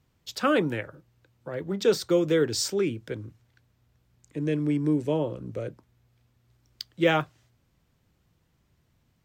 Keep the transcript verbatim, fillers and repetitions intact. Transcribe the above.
time there, right? We just go there to sleep and and then we move on. But yeah,